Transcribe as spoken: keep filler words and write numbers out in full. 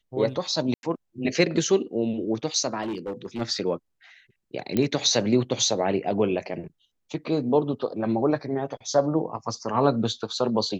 هو هي ال- تحسب لفر- لفيرجسون و- وتحسب عليه برضه في نفس الوقت. يعني ليه تحسب ليه وتحسب عليه؟ اقول لك انا فكره برضه ت- لما اقول لك ان هي تحسب له هفسرها لك باستفسار بسيط.